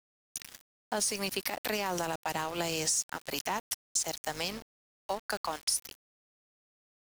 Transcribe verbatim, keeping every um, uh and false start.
El significat real de la paraula és, en veritat, certament o que consti.